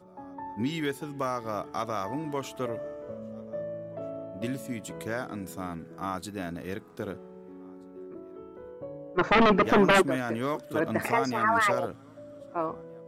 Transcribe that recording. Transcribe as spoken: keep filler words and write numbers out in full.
Mivesiz bağa azabın boşdur. Dil süýjükä insan ajy däne erikdir. Yanlışmayan yoktur, insan yanlışar.